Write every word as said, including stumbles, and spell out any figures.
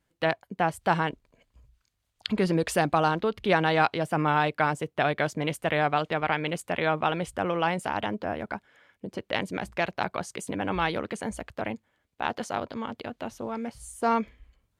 Tästä tähän kysymykseen palaan tutkijana ja, ja samaan aikaan sitten oikeusministeriö ja valtiovarainministeriö on valmistellut lainsäädäntöä, joka nyt sitten ensimmäistä kertaa koskisi nimenomaan julkisen sektorin päätösautomaatiota Suomessa.